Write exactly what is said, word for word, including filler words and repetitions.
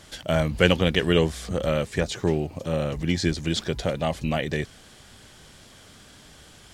Um, they're not going to get rid of uh, theatrical uh, releases. We're just going to turn it down from ninety days.